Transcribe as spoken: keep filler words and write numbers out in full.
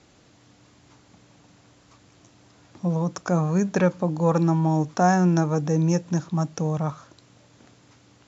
лодка выдра по горному алтаю на водометных моторах